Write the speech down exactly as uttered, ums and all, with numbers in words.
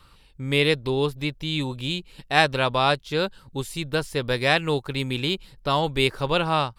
मेरे दोस्तै दी धीऊ गी हैदराबाद च उस्सी दस्से बगैर नौकरी मिली तां ओह् बेखबर हा।